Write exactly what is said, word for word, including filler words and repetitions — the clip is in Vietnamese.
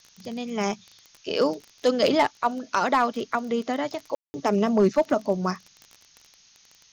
Cho nên là kiểu tôi nghĩ là ông ở đâu thì ông đi tới đó chắc cũng tầm năm mười phút là cùng à.